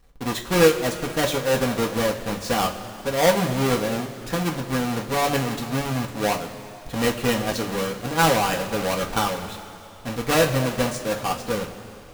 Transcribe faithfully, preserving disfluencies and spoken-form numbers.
It is clear, as Professor Urban Burgell points out, that all the ruling tended to bring the Brahmin into union with water, to make him, as it were, an ally of the water powers, and to guard him against their hostility.